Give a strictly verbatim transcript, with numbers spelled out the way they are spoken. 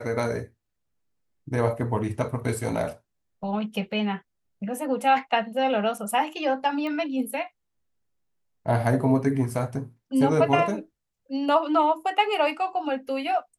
carrera de, de basquetbolista profesional. Uy, qué pena. Eso se escucha bastante doloroso. ¿Sabes que yo también me quince? Ajá, ¿y cómo te quinzaste? No ¿Haciendo fue tan, deporte? no, no fue tan heroico como el tuyo.